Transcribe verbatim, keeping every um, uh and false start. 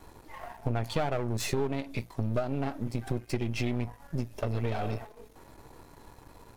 una chiara allusione e condanna di tutti i regimi dittatoriali.